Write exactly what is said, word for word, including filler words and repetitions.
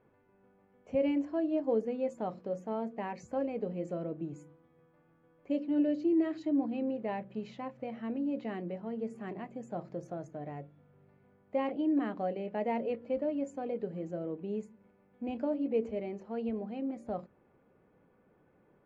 ترندهای حوزه ساخت و ساز در سال دو هزار و بیست. تکنولوژی نقش مهمی در پیشرفت همه جنبه‌های صنعت ساخت و ساز دارد. در این مقاله و در ابتدای سال دو هزار و بیست نگاهی به ترندهای مهم ساخت